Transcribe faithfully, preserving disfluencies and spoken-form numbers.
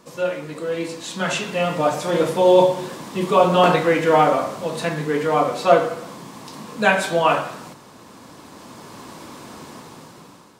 thirty degrees, smash it down by three or four, you've got a nine degree driver or ten degree driver. So that's why